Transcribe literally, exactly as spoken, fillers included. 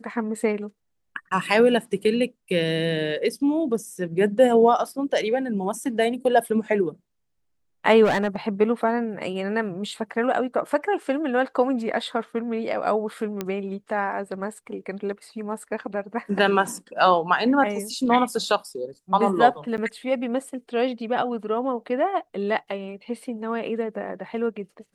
متحمسه له. هحاول افتكر لك آه، اسمه، بس بجد هو اصلا تقريبا الممثل ده يعني كل افلامه حلوه. ايوه انا بحب له فعلا، يعني انا مش فاكره له قوي. فاكره الفيلم اللي هو الكوميدي، اشهر فيلم ليه او اول فيلم باين ليه، بتاع ذا ماسك اللي كان لابس فيه ماسك اخضر ده. ده ماسك، اه، مع ان ما ايوه تحسيش ان هو نفس الشخص يعني، سبحان الله بالظبط، ده. لما تشوفيه بيمثل تراجيدي بقى ودراما وكده، لا يعني تحسي ان هو ايه ده ده, ده حلو جدا.